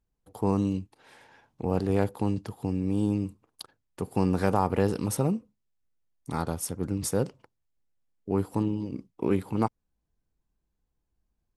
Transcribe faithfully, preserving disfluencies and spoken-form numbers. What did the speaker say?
وليكن وليكن تكون مين؟ تكون غادة عبد الرازق مثلا، على سبيل المثال. ويكون ويكون